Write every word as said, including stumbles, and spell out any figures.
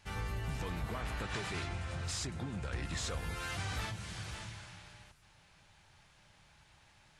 Vanguarda T V, segunda edição.